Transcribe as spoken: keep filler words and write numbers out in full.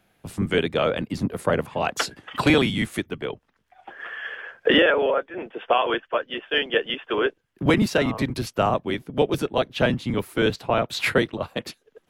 from vertigo and isn't afraid of heights. Clearly you fit the bill. Yeah, well, I didn't to start with, but you soon get used to it. When you say um, you didn't to start with, what was it like changing your first high-up street light?